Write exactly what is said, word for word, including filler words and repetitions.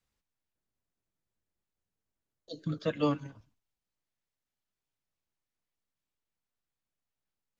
Il tortellone.